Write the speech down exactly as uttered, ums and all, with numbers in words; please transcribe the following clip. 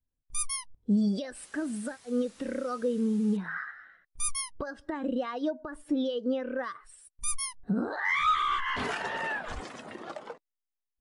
Я сказал, не трогай меня. Повторяю последний раз.